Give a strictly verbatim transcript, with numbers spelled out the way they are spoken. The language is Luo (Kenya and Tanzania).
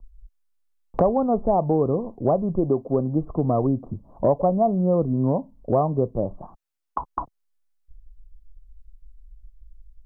Kawuono saa aboro wadhi tedo kuon gi skuma wiki. Ok wanyal nyiewo ring'o, waonge pesa.